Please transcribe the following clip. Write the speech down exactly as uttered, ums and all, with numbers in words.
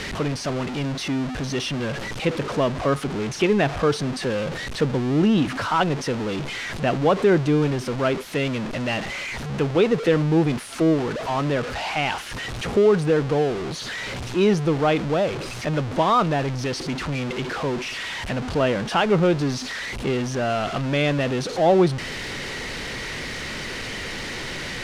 putting someone into position to hit the club perfectly. It's getting that person to to believe cognitively that what they're doing is the right thing, and, and that the way that they're moving forward on their path towards their goals is the right way, and the bond that exists between a coach and a player. And Tiger Woods is is uh, a man that is always